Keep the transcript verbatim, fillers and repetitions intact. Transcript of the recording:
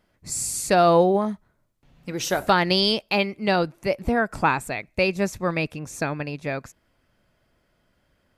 so you were shook. Funny. And no, th- they're a classic. They just were making so many jokes.